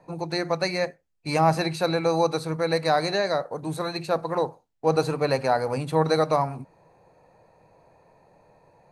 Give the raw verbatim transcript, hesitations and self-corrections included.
तुमको तो ये पता ही है कि यहाँ से रिक्शा ले लो, वो दस रुपए लेके आगे जाएगा, और दूसरा रिक्शा पकड़ो, वो दस रुपए लेके आगे वहीं छोड़ देगा, तो हम